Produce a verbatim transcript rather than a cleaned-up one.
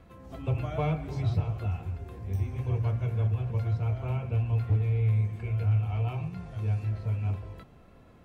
tempat wisata. Jadi ini merupakan gabungan tempat wisata dan mempunyai keindahan alam yang sangat